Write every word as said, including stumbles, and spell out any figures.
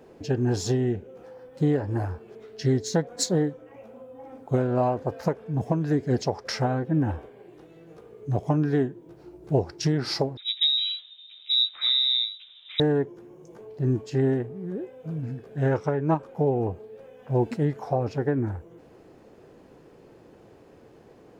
Genesis tiana Jesus quella tak nohonli ke choktragna nohonli ochjisho e tinji e gainako oki khojagna